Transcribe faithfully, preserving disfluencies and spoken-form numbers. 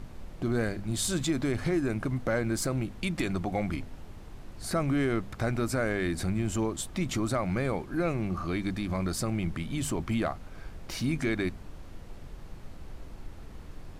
对不对？你世界对黑人跟白人的生命一点都不公平。上个月谭德赛曾经说，地球上没有任何一个地方的生命比伊索比亚提给了